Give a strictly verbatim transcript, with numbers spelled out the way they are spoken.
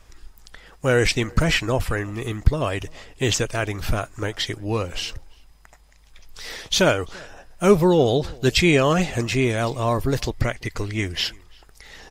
whereas the impression often implied is that adding fat makes it worse. So, overall, the G I and G L are of little practical use.